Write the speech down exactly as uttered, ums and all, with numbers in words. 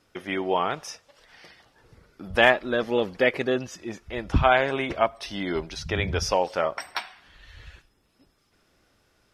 if you want. That level of decadence is entirely up to you. I'm just getting the salt out.